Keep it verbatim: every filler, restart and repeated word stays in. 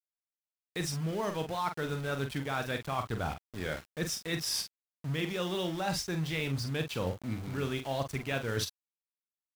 it's more of a blocker than the other two guys I talked about. Yeah. It's it's maybe a little less than James Mitchell, mm-hmm. really altogether.